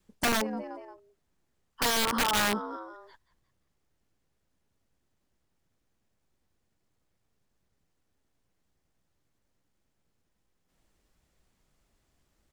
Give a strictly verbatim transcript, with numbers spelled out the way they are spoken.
तो हाँ हाँ।